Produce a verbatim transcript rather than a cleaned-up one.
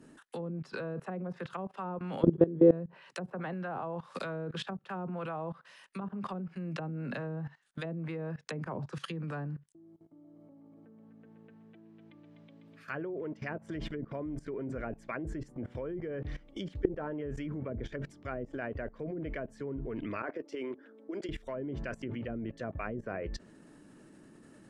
und äh, zeigen, was wir drauf haben. Und wenn wir das am Ende auch äh, geschafft haben oder auch machen konnten, dann äh, werden wir, denke ich, auch zufrieden sein. Hallo und herzlich willkommen zu unserer zwanzigsten Folge. Ich bin Daniel Seehuber, Geschäftsbereichsleiter Kommunikation und Marketing, und ich freue mich, dass ihr wieder mit dabei seid.